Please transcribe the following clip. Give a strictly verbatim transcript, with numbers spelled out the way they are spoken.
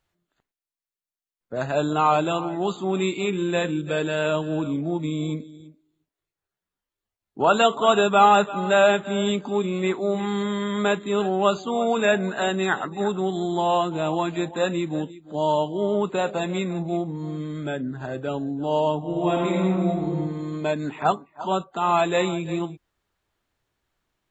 فهل على الرسل إلا البلاغ المبين ولقد بعثنا في كل أمة رسولا أن اعبدوا الله واجتنبوا الطاغوت فمنهم من هدى الله ومنهم من حقت عليه